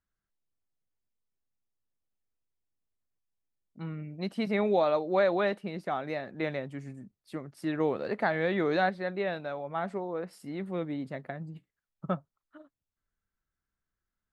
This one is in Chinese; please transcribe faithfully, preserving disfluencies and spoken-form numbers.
嗯，你提醒我了，我也我也挺想练练练，就是这种肌肉的，就感觉有一段时间练的，我妈说我洗衣服都比以前干净。